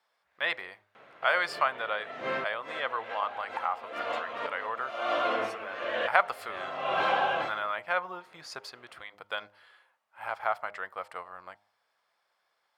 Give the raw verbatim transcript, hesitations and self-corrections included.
Maybe. I always find that I, I only ever want like half of the drink that I order. So then I have the food, and then I like have a few sips in between, but then I have half my drink left over. I'm like,